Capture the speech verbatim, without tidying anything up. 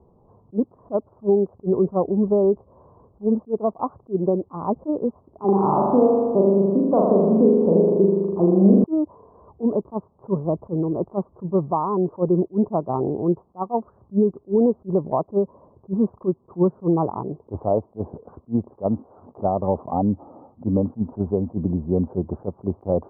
Mitschöpfung in unserer Umwelt, wo müssen wir darauf Acht geben? Denn Arche ist eine Arche, ist ein Mittel, um etwas zu retten, um etwas zu bewahren vor dem Untergang. Und darauf spielt ohne viele Worte diese Skulptur schon mal an. Das heißt, es spielt ganz klar darauf an, die Menschen zu sensibilisieren für Geschöpflichkeit,